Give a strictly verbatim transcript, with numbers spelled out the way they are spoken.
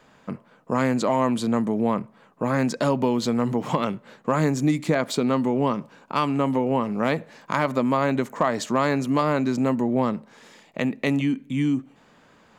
Ryan's arms are number one. Ryan's elbows are number one. Ryan's kneecaps are number one. I'm number one, right? I have the mind of Christ. Ryan's mind is number one. And and you you